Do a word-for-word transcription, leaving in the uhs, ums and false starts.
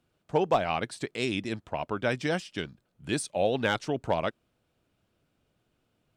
probiotics to aid in proper digestion. This all-natural product